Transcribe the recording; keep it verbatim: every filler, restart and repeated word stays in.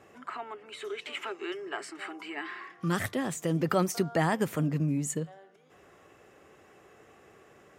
kommen und mich so richtig verwöhnen lassen von dir. Mach das, dann bekommst du Berge von Gemüse.